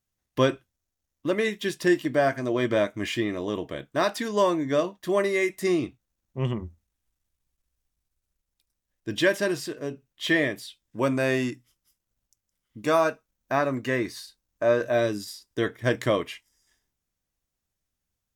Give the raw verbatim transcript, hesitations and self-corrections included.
But let me just take you back in the Wayback Machine a little bit. Not too long ago, twenty eighteen. Mm-hmm. The Jets had a, a chance when they got Adam Gase as, as their head coach